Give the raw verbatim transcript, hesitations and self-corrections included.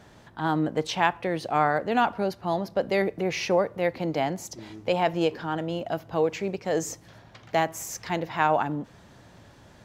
Um, the chapters are, they're not prose poems, but they're, they're short, they're condensed. Mm-hmm. They have the economy of poetry because that's kind of how I'm